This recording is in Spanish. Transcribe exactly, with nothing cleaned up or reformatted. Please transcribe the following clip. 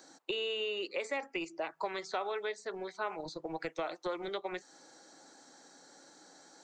Y ese artista comenzó a volverse muy famoso, como que to- todo el mundo comenzó